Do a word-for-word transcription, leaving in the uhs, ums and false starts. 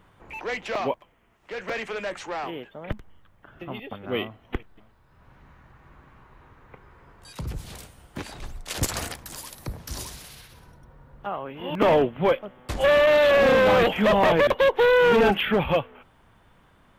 Great job. What? Get ready for the next round. Did you just wait? Oh, yeah. No, what? Oh, oh my god! Mantra!